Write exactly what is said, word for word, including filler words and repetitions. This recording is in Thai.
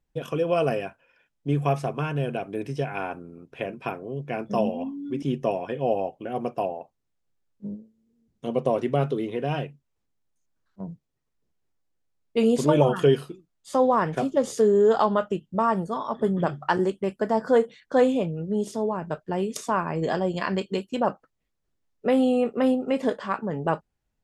เนี่ยเขาเรียกว่าอะไรอ่ะมีความสามารถในระดับหนึ่งที่จะอ่านแผนผังการอืต่อวิธีมต่อให้ออกแล้วเอามาต่ออืมเอามาต่อที่บ้านตัวเองให้ได้อืมอย่างนี้คุณด้วยลองเคสว่านยสว่านครับที่จะซื้อเอามาติดบ้านก็เอาเป็นแบบอันเล็กๆก็ได้เคยเคยเห็นมีสว่านแบบไร้สายหรืออะไรเงี้ยอันเล็กๆที่แบบไม่ไม่ไม่เถอะทะเหมือนแบบ